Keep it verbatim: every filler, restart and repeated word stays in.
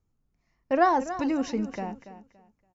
раз плюшенька